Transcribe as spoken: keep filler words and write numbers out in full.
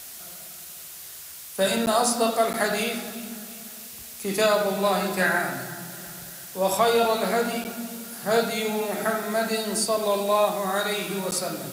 فإن أصدق الحديث كتاب الله تعالى، وخير الهدي هدي محمد صلى الله عليه وسلم،